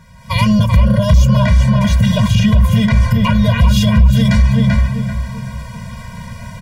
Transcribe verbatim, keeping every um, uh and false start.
عنا في الرسمة مش تيجي شيء فيك اللي عايشين فيك